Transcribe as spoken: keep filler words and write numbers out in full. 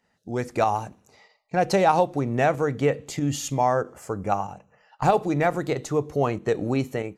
with God. Can I tell you, I hope we never get too smart for God. I hope we never get to a point that we think